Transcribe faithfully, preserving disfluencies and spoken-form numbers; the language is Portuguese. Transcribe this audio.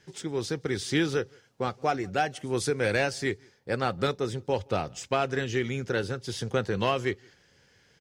que você precisa, com a qualidade que você merece, é na Dantas Importados. Padre Angelim trezentos e cinquenta e nove,